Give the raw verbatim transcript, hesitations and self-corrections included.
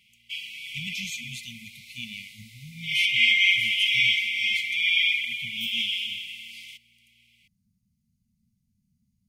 Images used on Wikipedia are normally stored in its image repository, Wikimedia Commons.